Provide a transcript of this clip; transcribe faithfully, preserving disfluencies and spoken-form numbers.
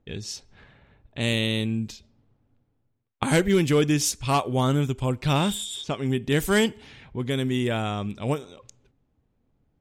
is. And I hope you enjoyed this part one of the podcast, something a bit different. We're going to be, um, I want,